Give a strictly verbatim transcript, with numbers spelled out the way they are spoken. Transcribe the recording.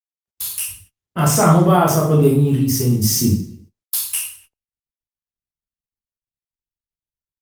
asaa mụbaa asatọ ga-enye iri ise na isii.